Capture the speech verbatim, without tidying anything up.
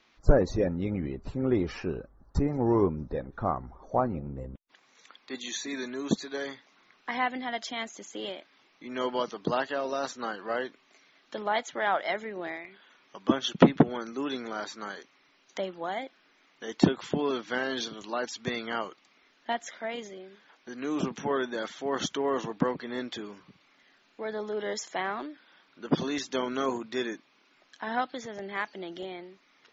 在线英语听力室 teen room 点 com 欢迎您。Did you see the news today? I haven't had a chance to see it. You know about the blackout last night, right? The lights were out everywhere. A bunch of people went looting last night. They what? They took full advantage of the lights being out. That's crazy. The news reported that four stores were broken into. Were the looters found? The police don't know who did it. I hope this doesn't happen again.